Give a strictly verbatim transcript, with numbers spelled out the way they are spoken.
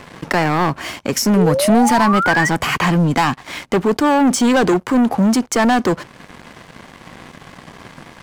그러니까요. 액수는 뭐 주는 사람에 따라서 다 다릅니다. 근데 보통 지위가 높은 공직자나 또